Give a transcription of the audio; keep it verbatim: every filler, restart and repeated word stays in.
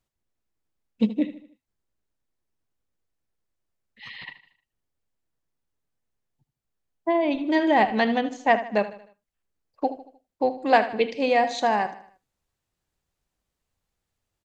ใช่นั่นแหละมันมันแฟดแบบทุกทุกหลักวิทยาศาสตร์